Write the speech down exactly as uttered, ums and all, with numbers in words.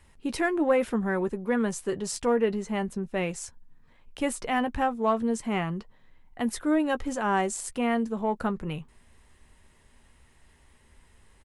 He turned away from her with a grimace that distorted his handsome face, kissed Anna Pavlovna's hand, and screwing up his eyes, scanned the whole company.